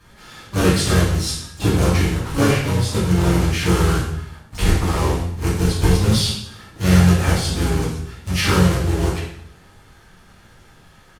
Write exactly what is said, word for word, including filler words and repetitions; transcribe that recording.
That extends to more junior professionals that we want to ensure can grow with this business, and it has to do with ensuring that we work